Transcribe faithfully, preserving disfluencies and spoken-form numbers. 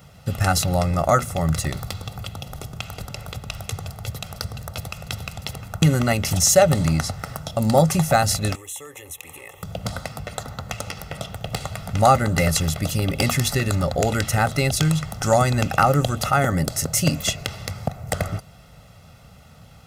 to pass along the art form to. In the nineteen seventies, a multifaceted resurgence began. Modern dancers became interested in the older tap dancers, drawing them out of retirement to teach.